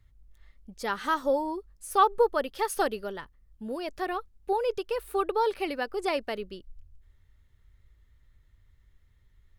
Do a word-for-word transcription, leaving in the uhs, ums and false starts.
ଯାହାହଉ, ସବୁ ପରୀକ୍ଷା ସରିଗଲା । ମୁଁ ଏଥର ପୁଣି ଟିକେ ଫୁଟବଲ ଖେଳିବାକୁ ଯାଇପାରିବି ।